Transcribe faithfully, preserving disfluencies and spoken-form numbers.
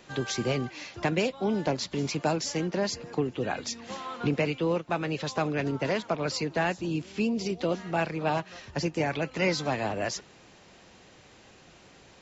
d'Occident, també un dels principals centres culturals. L'Imperi turc va manifestar un gran interès per la ciutat i fins i tot va arribar a sitiar-la tres vegades.